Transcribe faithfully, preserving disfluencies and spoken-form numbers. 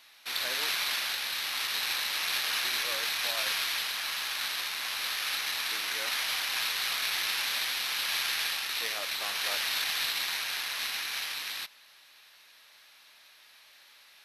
cable. zero five. There we go. See how it sounds like.